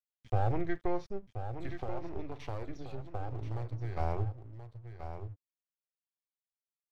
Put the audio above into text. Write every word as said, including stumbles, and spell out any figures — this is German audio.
Formen gegossen. Formen die Formen unterscheiden sich in Form und Material.